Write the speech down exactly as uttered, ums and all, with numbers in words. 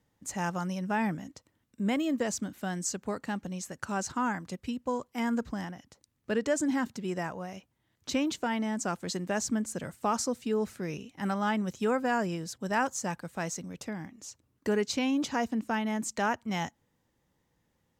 have on the environment. Many investment funds support companies that cause harm to people and the planet. But it doesn't have to be that way. Change Finance offers investments that are fossil fuel-free and align with your values without sacrificing returns. Go to change dash finance dot net